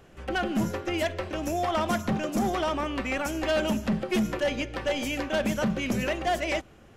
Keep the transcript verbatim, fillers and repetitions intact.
நன்முத்தியற்று மூலமற்று மூல மந்திரங்களும் வித்தை இத்தை என்ற விதத்தில் விளைந்ததே